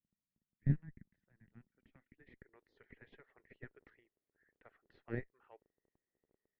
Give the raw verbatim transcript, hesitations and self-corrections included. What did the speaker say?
Ferner gibt es eine landwirtschaftlich genutzte Fläche von vier Betrieben, davon zwei im Hauptbau.